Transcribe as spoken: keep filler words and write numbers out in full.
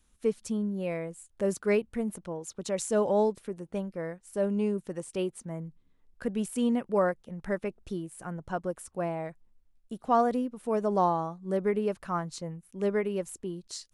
Fifteen years, those great principles which are so old for the thinker, so new for the statesman, could be seen at work in perfect peace on the public square. Equality before the law, liberty of conscience, liberty of speech,